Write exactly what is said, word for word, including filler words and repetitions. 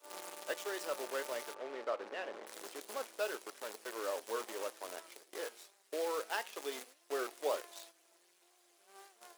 X-rays have a wavelength of only about a nanometer, which is much better for trying to figure out where the electron actually is, or actually where it was.